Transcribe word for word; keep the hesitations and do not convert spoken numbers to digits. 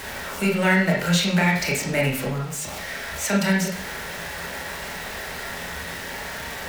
We've learned that pushing back takes many forms. Sometimes